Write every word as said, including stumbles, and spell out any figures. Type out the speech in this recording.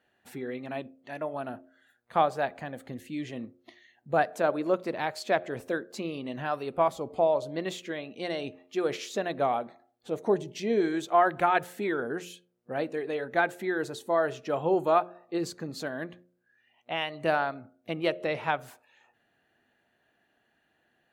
fearing, and I, I don't want to cause that kind of confusion. But uh, we looked at Acts chapter thirteen and how the Apostle Paul is ministering in a Jewish synagogue. So, of course, Jews are God-fearers, right? They're, they are God-fearers as far as Jehovah is concerned. And um, and yet they have